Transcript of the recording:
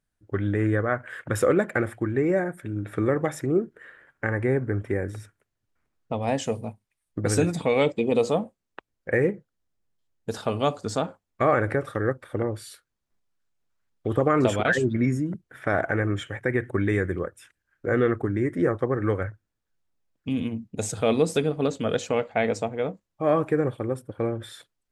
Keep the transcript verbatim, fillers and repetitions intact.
كلية بقى. بس اقول لك انا في كلية في, ال... في الاربع سنين انا جايب بامتياز. طب عايش والله. بس انت بال... اتخرجت كده صح؟ ايه. اتخرجت صح؟ اه انا كده اتخرجت خلاص. وطبعا طب مش معايا عايش. انجليزي فانا مش محتاج الكلية دلوقتي، لان انا كليتي يعتبر لغة. م -م. بس خلصت كده خلاص، ما بقاش وراك حاجة صح كده؟ اه اه كده انا خلصت خلاص.